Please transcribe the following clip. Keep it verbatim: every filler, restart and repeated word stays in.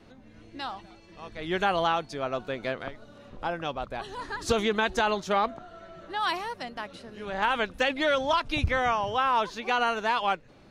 No. Okay, you're not allowed to, I don't think. I, I, I don't know about that. So have you met Donald Trump? No, I haven't, actually. You haven't? Then you're a lucky girl. Wow, she got out of that one.